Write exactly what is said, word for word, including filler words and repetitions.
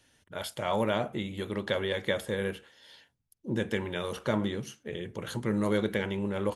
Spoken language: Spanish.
hasta ahora y yo creo que habría que hacer determinados cambios. Eh, por ejemplo, no veo que tenga ninguna lógica